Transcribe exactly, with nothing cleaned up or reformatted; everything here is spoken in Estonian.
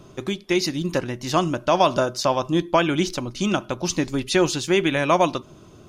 ja kõik teised internetis andmete avaldajad saavad nüüd palju lihtsamalt hinnata, kus neid võib seoses veebilehel avaldada